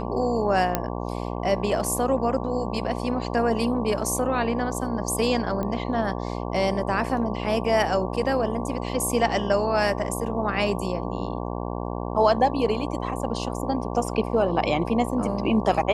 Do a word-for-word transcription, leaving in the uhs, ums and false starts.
بيبقوا آه، بيأثروا برضو، بيبقى في محتوى ليهم بيأثروا علينا مثلا نفسيا، او ان احنا آه، نتعافى من حاجة او كده، ولا انتي بتحسي لا اللي هو تأثيرهم عادي يعني؟ هو ده بيريليتد حسب الشخص ده انت بتثقي فيه ولا لا. يعني في ناس انت اه. بتبقي متابعاه